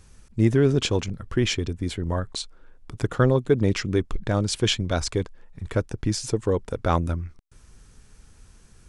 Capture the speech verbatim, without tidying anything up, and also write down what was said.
Neither of the children appreciated these remarks, but the colonel good-naturedly put down his fishing basket and cut the pieces of rope that bound them.